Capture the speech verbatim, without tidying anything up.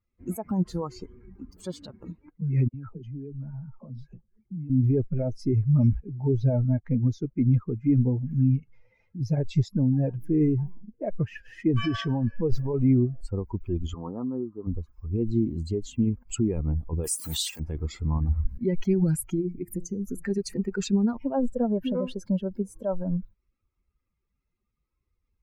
zakończyło się przeszczepem? Ja nie chodziłem, a chodzę. Miałem dwie operacje, mam guza na kręgosłupie, nie chodziłem, bo mi zacisnął nerwy. Jakoś święty Szymon pozwolił. Co roku pielgrzymujemy, idziemy do spowiedzi z dziećmi, czujemy obecność świętego Szymona. Jakie łaski chcecie uzyskać od świętego Szymona? Chyba zdrowie przede wszystkim, żeby być zdrowym.